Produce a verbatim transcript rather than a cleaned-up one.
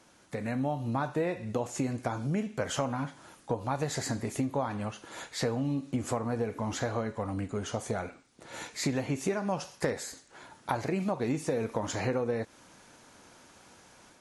Tenemos más de doscientas mil personas con más de sesenta y cinco años, según informe del Consejo Económico y Social. Si les hiciéramos test al ritmo que dice el consejero de